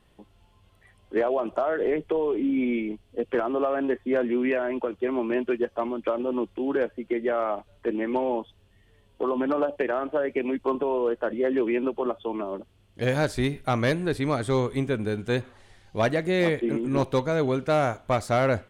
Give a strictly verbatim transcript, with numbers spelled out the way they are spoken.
de aguantar esto y esperando la bendecida lluvia en cualquier momento. Ya estamos entrando en octubre, así que ya tenemos por lo menos la esperanza de que muy pronto estaría lloviendo por la zona ahora. Es así, amén, decimos eso, intendente. Vaya que así nos toca de vuelta pasar